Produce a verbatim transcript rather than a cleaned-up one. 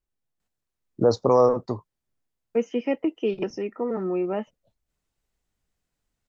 ¿Lo has probado tú? Pues fíjate que yo soy como muy básica